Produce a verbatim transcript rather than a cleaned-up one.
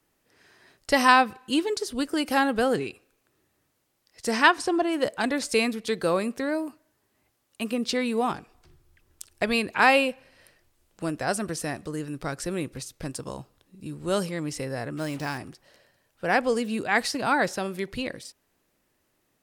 to have even just weekly accountability, to have somebody that understands what you're going through and can cheer you on. I mean, I one thousand percent believe in the proximity principle. You will hear me say that a million times. But I believe you actually are some of your peers.